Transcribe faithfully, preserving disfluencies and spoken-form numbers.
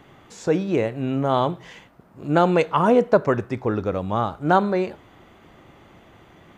செய்ய நாம் நம்மை ஆயத்தப்படுத்தி கொள்கிறோமா? நம்மை